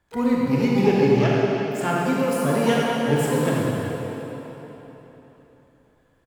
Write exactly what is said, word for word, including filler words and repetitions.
ᱯᱩᱨᱤ ᱵᱤᱞᱤ ᱵᱤᱞᱟᱹᱛᱤ ᱨᱮᱭᱟᱜ ᱥᱟᱫᱜᱤ ᱫᱚ ᱥᱟᱹᱨᱤᱭᱟᱜ ᱨᱟᱹᱥᱠᱟᱹ ᱠᱟᱱ ᱜᱮᱭᱟ ᱾